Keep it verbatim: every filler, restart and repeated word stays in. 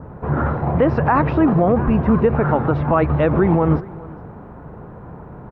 This actually won't be too difficult despite everyone's